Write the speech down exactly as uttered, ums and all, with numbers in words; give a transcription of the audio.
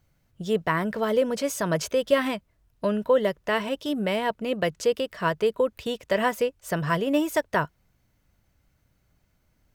ये बैंक वाले मुझे समझते क्या हैं? उनको लगता है कि मैं अपने बच्चे के खाते को ठीक तरह से संभाल ही नहीं सकता।